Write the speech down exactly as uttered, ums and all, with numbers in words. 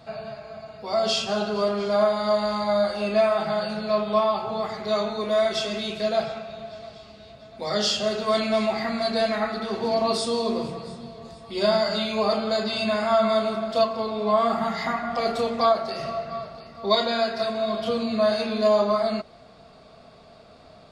وأشهد أن لا إله إلا الله وحده لا شريك له وأشهد أن محمدًا عبده ورسوله يا أيها الذين آمنوا اتقوا الله حق تقاته ولا تموتن إلا وأنتم